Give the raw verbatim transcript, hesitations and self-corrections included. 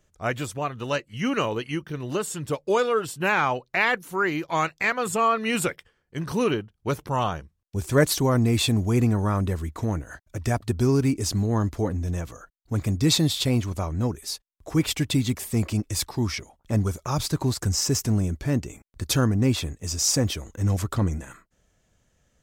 I just wanted to let you know that you can listen to Oilers Now ad-free on Amazon Music, included with Prime. With threats to our nation waiting around every corner, adaptability is more important than ever. When conditions change without notice, quick strategic thinking is crucial. And with obstacles consistently impending, determination is essential in overcoming them.